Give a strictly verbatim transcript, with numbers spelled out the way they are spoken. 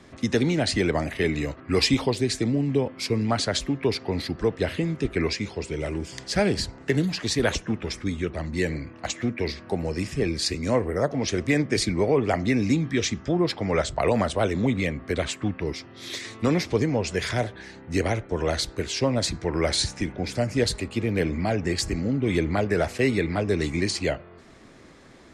Y termina así el Evangelio: los hijos de este mundo son más astutos con su propia gente que los hijos de la luz. ¿Sabes? Tenemos que ser astutos tú y yo también, astutos como dice el Señor, ¿verdad? Como serpientes, y luego también limpios y puros como las palomas, vale, muy bien, pero astutos. No nos podemos dejar llevar por las personas y por las circunstancias que quieren el mal de este mundo y el mal de la fe y el mal de la Iglesia.